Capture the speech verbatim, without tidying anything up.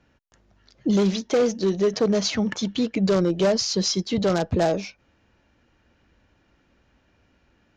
Les vitesses de détonation typiques dans les gaz se situent dans la plage.